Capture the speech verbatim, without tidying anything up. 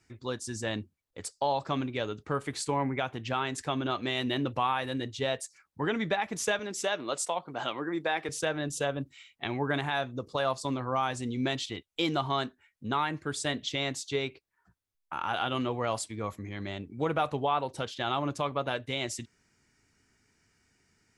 blitzes, and it's all coming together. The perfect storm. We got the Giants coming up, man. Then the bye, then the Jets. We're going to be back at seven and seven. Let's talk about it. We're going to be back at seven and seven, and we're going to have the playoffs on the horizon. You mentioned it, in the hunt, nine percent chance, Jake. I, I don't know where else we go from here, man. What about the Waddle touchdown? I want to talk about that dance. Did